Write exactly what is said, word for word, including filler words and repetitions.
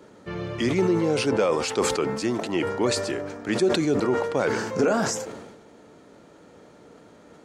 Ирина не ожидала, что в тот день к ней в гости придет ее друг Павел. Здравствуй.